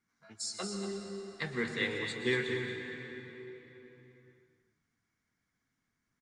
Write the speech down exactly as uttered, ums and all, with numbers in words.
And suddenly, everything was clear to me.